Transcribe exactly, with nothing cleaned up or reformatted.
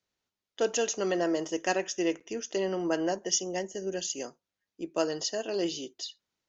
Tots els nomenaments de càrrecs directius tenen un mandat de cinc anys de duració, i poden ser reelegits.